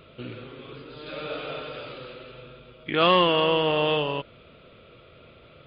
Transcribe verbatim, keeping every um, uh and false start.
یا